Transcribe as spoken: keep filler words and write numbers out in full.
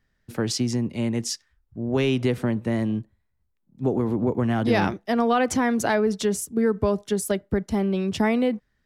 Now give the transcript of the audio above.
first season, and it's way different than what we're what we're now doing. Yeah, and a lot of times I was just we were both just like pretending, trying to